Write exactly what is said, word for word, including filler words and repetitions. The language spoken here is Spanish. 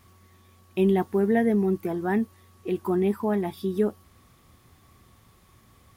En la Puebla de Monte Albán, el conejo al ajillo